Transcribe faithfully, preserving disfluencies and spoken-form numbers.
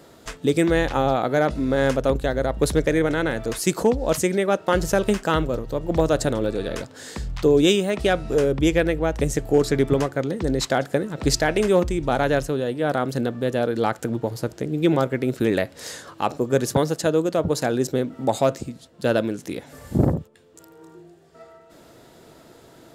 लेकिन मैं अगर आप मैं बताऊं कि अगर आपको इसमें करियर बनाना है तो सीखो, और सीखने के बाद पाँच छः साल कहीं काम करो तो आपको बहुत अच्छा नॉलेज हो जाएगा। तो यही है कि आप बीए करने के बाद कहीं से कोर्स से डिप्लोमा कर लें, देन स्टार्ट करें। आपकी स्टार्टिंग जो होती है बारह हज़ार से हो जाएगी, आराम से नब्बे हज़ार लाख तक भी पहुँच सकते हैं, क्योंकि मार्केटिंग फील्ड है। आपको अगर रिस्पॉन्स अच्छा दोगे तो आपको सैलरीज में बहुत ही ज़्यादा मिलती है।